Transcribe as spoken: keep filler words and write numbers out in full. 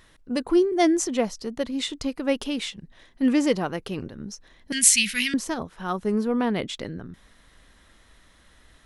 The Queen then suggested that he should take a vacation and visit other kingdoms and see for himself how things were managed in them.